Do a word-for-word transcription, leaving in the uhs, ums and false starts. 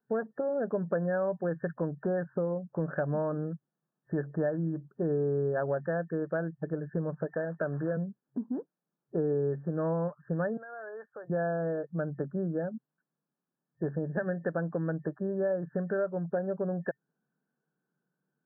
Puesto acompañado puede ser con queso, con jamón, si es que hay eh, aguacate, palta que le hicimos acá también. Uh-huh. Eh, si no, si no hay nada de eso, ya mantequilla, definitivamente pan con mantequilla, y siempre lo acompaño con un café.